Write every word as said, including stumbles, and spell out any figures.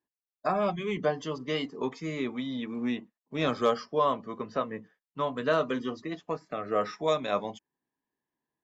Ah, mais oui, Baldur's Gate, ok, oui, oui, oui. Oui, un jeu à choix, un peu comme ça, mais non, mais là, Baldur's Gate, je crois que c'est un jeu à choix, mais aventure.